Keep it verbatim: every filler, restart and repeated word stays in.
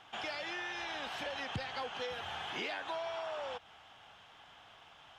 Que é isso? Ele pega o Pedro e é gol!